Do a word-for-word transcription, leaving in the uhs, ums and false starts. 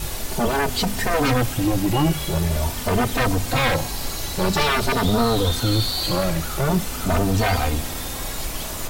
고관압 키트라는 분류들이 원해요. 어릴 때부터 여자옷을 입는 것을 좋아했던 남자아이.